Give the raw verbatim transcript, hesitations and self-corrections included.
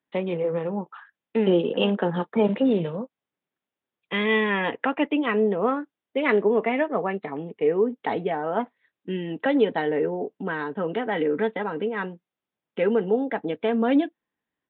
Trang dữ liệu rồi, đúng hông? Ừm, Thì đúng rồi. em cần học thêm cái gì nữa? À, có cái tiếng Anh nữa, tiếng Anh cũng một cái rất là quan trọng, kiểu, tại giờ á, ừm, có nhiều tài liệu mà thường các tài liệu nó sẽ bằng tiếng Anh, kiểu, mình muốn cập nhật cái mới nhất.